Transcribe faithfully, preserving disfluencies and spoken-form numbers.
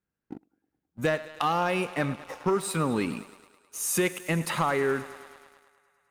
that I am personally sick and tired